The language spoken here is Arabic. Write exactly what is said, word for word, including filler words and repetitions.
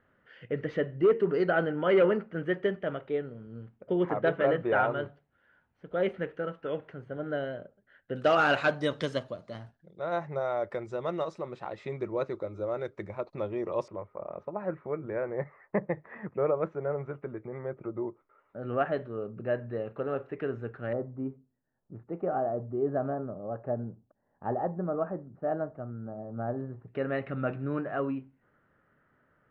انت شديته بعيد عن الميه وانت نزلت انت مكانه من قوه حبيب الدفع اللي انت قلبي يا عم. عملته. بس كويس انك تعرف تعوم، كان زماننا بندور على حد ينقذك وقتها. لا احنا كان زماننا اصلا مش عايشين دلوقتي، وكان زمان اتجاهاتنا غير اصلا، فصباح الفل يعني. لولا بس ان انا نزلت الاتنين متر دول. الواحد بجد كل ما يفتكر الذكريات دي بيفتكر على قد ايه زمان وكان، على قد ما الواحد فعلا كان، معلش في الكلمة يعني، كان مجنون قوي.